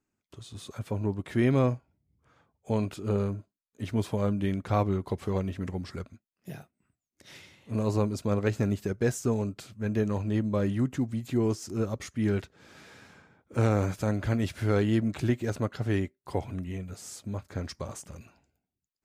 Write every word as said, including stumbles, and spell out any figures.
Das ist einfach nur bequemer und äh, ich muss vor allem den Kabelkopfhörer nicht mit rumschleppen. Ja. Und außerdem ist mein Rechner nicht der beste und wenn der noch nebenbei YouTube-Videos äh, abspielt, äh, dann kann ich für jeden Klick erstmal Kaffee kochen gehen. Das macht keinen Spaß dann.